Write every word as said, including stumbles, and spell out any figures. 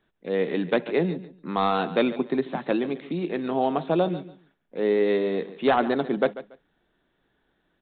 آه، الباك اند، مع ده اللي كنت لسه هكلمك فيه، ان هو مثلا آه، في عندنا في الباك